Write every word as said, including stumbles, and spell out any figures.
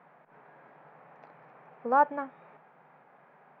ладно